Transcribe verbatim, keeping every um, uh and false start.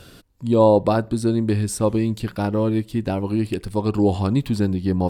یا بعد بذاریم به حساب این که قراره که در واقع یک اتفاق روحانی تو زندگی ما